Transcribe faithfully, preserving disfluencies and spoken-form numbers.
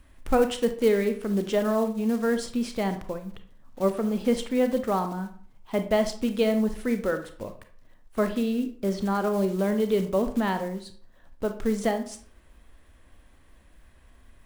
Approach the theory from the general university standpoint, or from the history of the drama, had best begin with Freeburg's book, for he is not only learned in both matters, but presents